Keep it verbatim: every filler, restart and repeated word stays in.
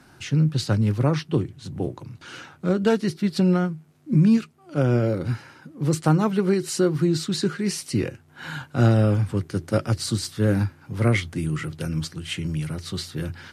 Священном Писании враждой с Богом. Да, действительно, мир э, восстанавливается в Иисусе Христе. Э, вот это отсутствие вражды уже в данном случае мира, отсутствие